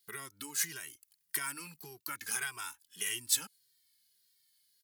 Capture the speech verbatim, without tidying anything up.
र दोषीलाई कानुनको कठघरामा ल्याइन्छ।